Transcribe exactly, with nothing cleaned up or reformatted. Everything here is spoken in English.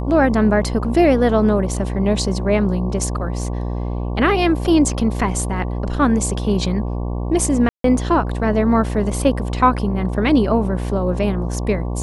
Laura Dunbar took very little notice of her nurse's rambling discourse, and I am fain to confess that, upon this occasion, Missus Madden talked rather more for the sake of talking than from any overflow of animal spirits.